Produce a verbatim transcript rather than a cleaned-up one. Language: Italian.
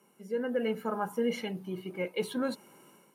Visione delle informazioni scientifiche e sullo